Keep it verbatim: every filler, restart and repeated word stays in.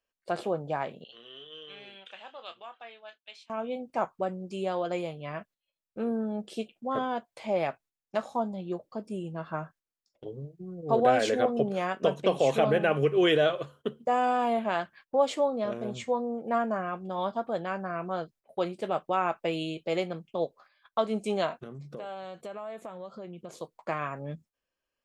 เสียส่วนใหญ่ อือืม ม แต่ถ้าเผื่อแบบว่าไปวัน ไปเช้าเย็นกลับวันเดียว อะไรอย่างเงี้ย อืม คิดวค่ารับ แถบนครนายกก็ดีนะคะ โอ้ เพราะไวด้่าชเลยค่วรับ ผม งเนี้ยตม้ัอง นเปต็น้ชขอค่วำง แนะนำคุณอุ้ยแล้ว ได้ค่ะ เพราะว่าช่วงเนี้ยเป็นชา ่วงหน้าน้ำเนาะ ถ้าเผื่อหน้าน้ำอะควรที่จะแบบว่าไป ไปเล่นน้ำตก เอาจริง ๆ อะ จะ น้ำตก จะเล่าให้ฟังว่าเคยมีประสบการณ์